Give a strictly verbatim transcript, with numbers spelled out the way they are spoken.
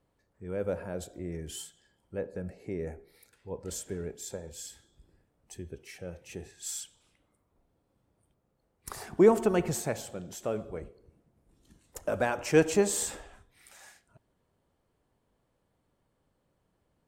Whoever has ears, let them hear what the Spirit says to the churches. We often make assessments, don't we, about churches.